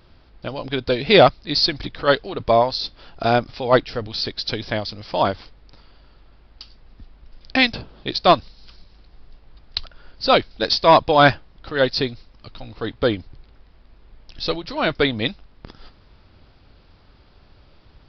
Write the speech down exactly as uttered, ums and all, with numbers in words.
Now what I'm going to do here is simply create all the bars um, for eight six six two thousand five. And it's done. So let's start by creating a concrete beam. So we'll draw our beam in.